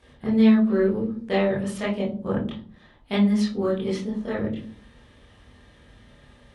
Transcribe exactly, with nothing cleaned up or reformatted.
And there grew there a second wood, and this wood is the third.